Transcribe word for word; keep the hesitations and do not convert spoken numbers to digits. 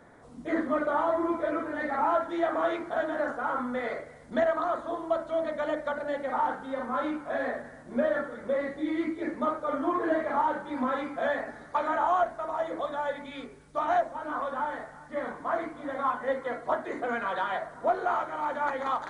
इस मर्द आबरू के लुटने के बाद भी ये माइक है मेरे सामने, मेरे मासूम बच्चों के गले कटने के बाद भी ये माइक है, मेरे मेरी बीवी की इस्मत को लूटने के बाद भी माइक है। अगर और तबाही हो जाएगी तो ऐसा ना हो जाए कि माइक की जगह ए के फोर्टी सेवन आ जाए। वल्लाह अगर आ जाएगा